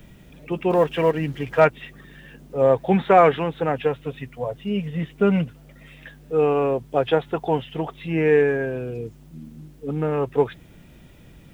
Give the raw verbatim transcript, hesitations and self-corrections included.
tuturor celor implicați cum s-a ajuns în această situație, existând această construcție în proximitate